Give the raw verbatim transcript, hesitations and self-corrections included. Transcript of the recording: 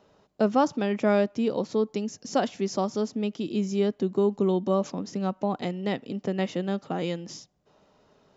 a vast majority also thinks such resources make it easier to go global from Singapore and nab international clients